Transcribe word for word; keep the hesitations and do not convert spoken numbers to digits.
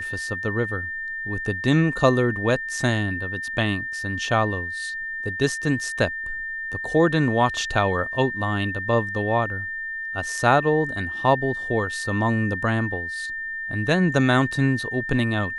surface of the river, with the dim-colored wet sand of its banks and shallows, the distant steppe, the cordon watchtower outlined above the water, a saddled and hobbled horse among the brambles, and then the mountains opening out